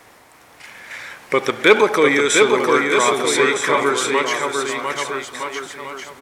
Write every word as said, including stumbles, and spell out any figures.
But the biblical use of the word prophecy covers much, covers much, much, much, much.